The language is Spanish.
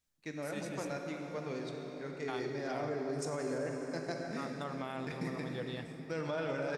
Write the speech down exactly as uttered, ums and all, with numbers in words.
que no era Sí, muy sí, sí. fanático cuando eso. Creo que Ah, me daba claro. vergüenza bailar. No, normal, como la mayoría. Normal, ¿verdad?